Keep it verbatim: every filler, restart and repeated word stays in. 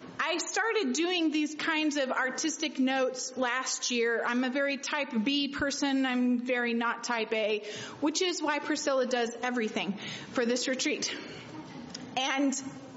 I started doing these kinds of artistic notes last year. I'm a very type B person. I'm very not type A, which is why Priscilla does everything for this retreat. And